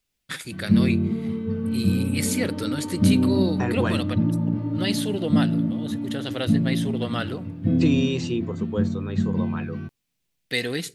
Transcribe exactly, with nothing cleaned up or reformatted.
mágica, ¿no? Y, y es cierto, ¿no? Este chico, Tal creo, cual. bueno, para- no hay zurdo malo, ¿no? ¿Has escuchado esa frase? No hay zurdo malo. Sí, sí, por supuesto, no hay zurdo malo. Pero este